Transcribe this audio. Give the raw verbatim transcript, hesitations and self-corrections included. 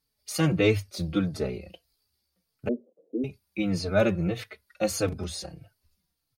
Sanda ay tetteddu Lezzayer? D aḍebsi ay nezmer ad nefk ass-a n wussan.